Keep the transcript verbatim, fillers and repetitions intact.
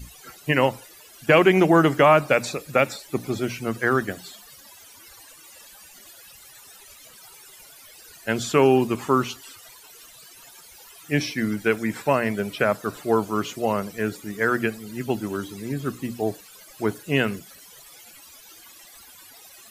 You know, doubting the word of God, that's, that's the position of arrogance. And so the first issue that we find in chapter four, verse one, is the arrogant and evildoers. And these are people within